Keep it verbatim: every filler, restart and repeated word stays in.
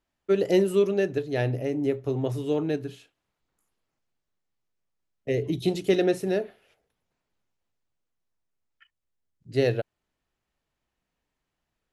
Böyle en zoru nedir? Yani en yapılması zor nedir? E, ikinci kelimesi ne? Cerrah.